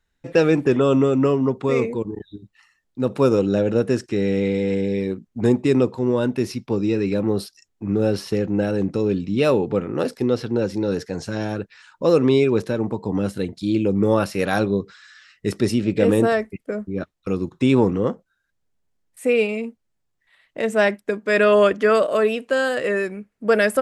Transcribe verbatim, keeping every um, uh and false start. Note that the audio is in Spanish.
Exactamente, no, no, no, no puedo Sí. con el, no puedo. La verdad es que no entiendo cómo antes sí podía, digamos, no hacer nada en todo el día, o bueno, no es que no hacer nada, sino descansar, o dormir, o estar un poco más tranquilo, no hacer algo específicamente, Exacto. diga, productivo, ¿no? Sí, exacto. Pero yo ahorita, eh, bueno, esto